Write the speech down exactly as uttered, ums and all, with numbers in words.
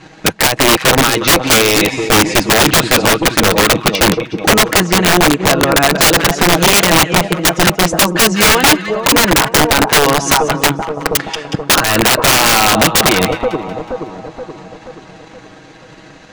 Cateformaggi che si svolge, si svolge, si lavora in cucina. Un'occasione unica, allora è bello sentire, ne hai approfittato di questa occasione. Come è andata tanto sabato? È andata molto bene.